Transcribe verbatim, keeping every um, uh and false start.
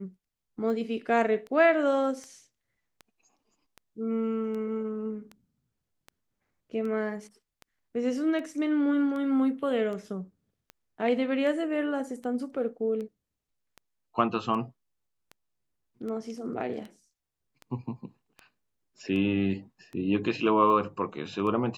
Modificar recuerdos. Mm, ¿qué más? Pues es un X-Men muy, muy, muy poderoso. Ay, deberías de verlas, están súper cool. ¿Cuántas son? No, sí son varias. Sí, sí, yo que sí lo voy a ver porque seguramente